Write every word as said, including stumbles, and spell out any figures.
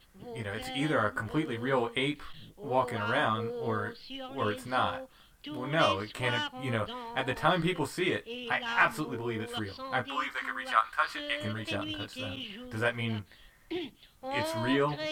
you know, it's either a completely real ape walking around or or it's not. Well, no, it can't, you know, at the time people see it, I absolutely believe it's real. I believe they can reach out and touch it. It can reach out and touch them. Does that mean it's real?